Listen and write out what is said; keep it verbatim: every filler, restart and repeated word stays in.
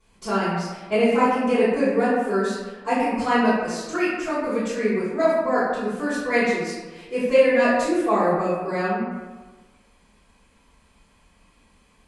times, and if I can get a good run first, I can climb up the straight trunk of a tree with rough bark to the first branches, if they are not too far above ground.